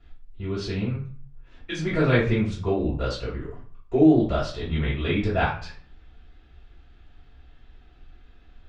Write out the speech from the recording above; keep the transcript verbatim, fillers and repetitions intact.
You were saying? It's because I think's gold dust of you. Gold dust, and you may lay to that.